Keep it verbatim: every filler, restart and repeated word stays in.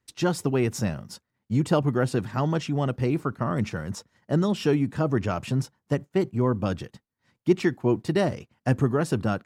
It's just the way it sounds. You tell Progressive how much you want to pay for car insurance, and they'll show you coverage options that fit your budget. Get your quote today at Progressive dot